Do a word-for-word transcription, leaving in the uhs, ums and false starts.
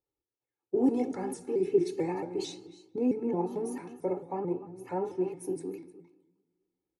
Үүнийг ганц би хэлж байгаа биш. Нийгмийн олон салбар ухааны санал нэгдсэн зүйл.